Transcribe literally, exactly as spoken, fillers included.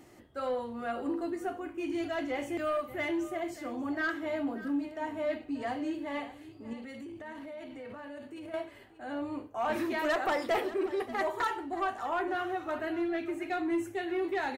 तो उनको भी सपोर्ट कीजिएगा। जैसे जो फ्रेंड्स है, श्रोमोना है, मधुमिता है, पियाली है, निवेदिता है, देवारती है, और क्या पलटन बहुत बहुत और नाम है, पता नहीं मैं किसी का मिस कर रही हूँ क्या।